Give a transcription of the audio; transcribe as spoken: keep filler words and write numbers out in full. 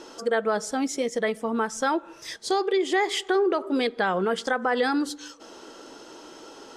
Graduação em Ciência da Informação sobre gestão documental. Nós trabalhamos